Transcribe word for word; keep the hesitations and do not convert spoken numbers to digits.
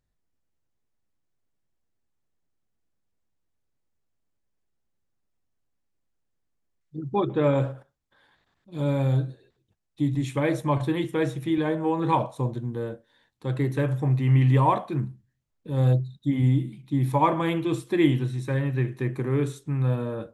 Ja, gut, äh, äh, die, die Schweiz macht ja nicht, weil sie viele Einwohner hat, sondern äh, da geht es einfach um die Milliarden. Äh, die, die Pharmaindustrie, das ist eine der, der größten. Äh,